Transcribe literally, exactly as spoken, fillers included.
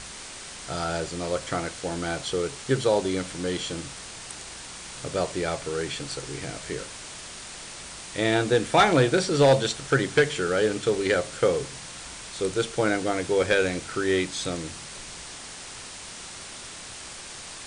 uh, as an electronic format, so it gives all the information about the operations that we have here. And then finally, this is all just a pretty picture, right, until we have code. So at this point I'm going to go ahead and create some